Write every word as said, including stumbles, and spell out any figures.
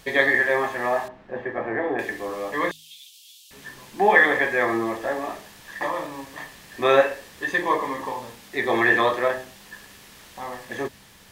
Mitä kyselemään sellainen? Essikö se on esikolla? Muu ei ole se teon nuosta, ei vaan. Mais... Et c'est quoi comme cornet? Et comme les autres, là? Ah ouais.